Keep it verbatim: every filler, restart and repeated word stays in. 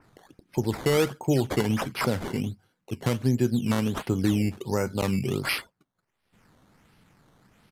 For the third quarter in succession, the company didn't manage to leave red numbers.